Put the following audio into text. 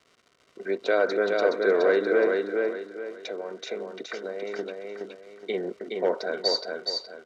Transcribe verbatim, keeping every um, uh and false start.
Retargement of the railway, wanting to claim in importance.